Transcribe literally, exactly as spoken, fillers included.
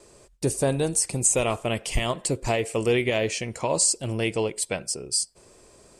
Defendants can set up an account to pay for litigation costs and legal expenses.